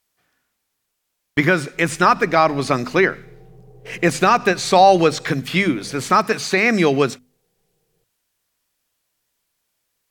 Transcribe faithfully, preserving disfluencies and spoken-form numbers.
Because it's not that God was unclear. It's not that Saul was confused. It's not that Samuel was